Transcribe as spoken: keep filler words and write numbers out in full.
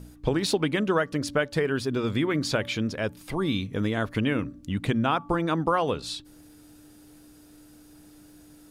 Police will begin directing spectators into the viewing sections at three in the afternoon. You cannot bring umbrellas.